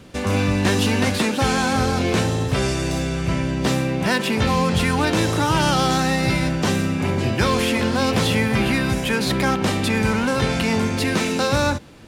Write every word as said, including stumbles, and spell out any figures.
And she makes you laugh, and she holds you when you cry. You know she loves you, you just got to look into her